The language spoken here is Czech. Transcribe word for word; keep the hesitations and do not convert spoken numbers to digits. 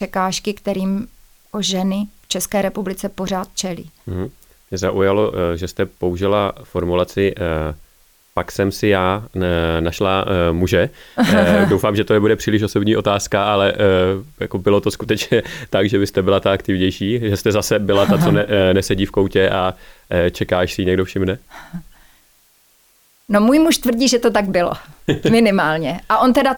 překážky, kterým ženy v České republice pořád čelí. Hmm. Mě zaujalo, že jste použila formulaci pak jsem si já našla muže. Doufám, že to nebude příliš osobní otázka, ale jako bylo to skutečně tak, že vy jste byla ta aktivnější, že jste zase byla ta, co ne, nesedí v koutě a čeká, až si ji někdo všimne? No můj muž tvrdí, že to tak bylo. Minimálně. A on teda